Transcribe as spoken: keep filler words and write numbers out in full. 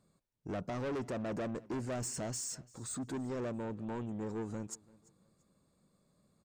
La parole est à Madame Eva Sas, pour soutenir l'amendement numéro vingt.